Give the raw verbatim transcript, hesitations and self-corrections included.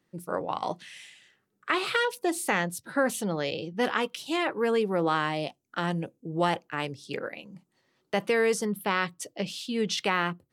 for a while. I have the sense personally that I can't really rely on what I'm hearing, that there is in fact a huge gap